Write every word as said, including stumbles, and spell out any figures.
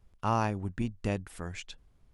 I would be dead first.